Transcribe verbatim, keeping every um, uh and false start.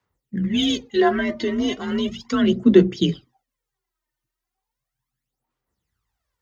Lui la maintenait en évitant les coups de pied.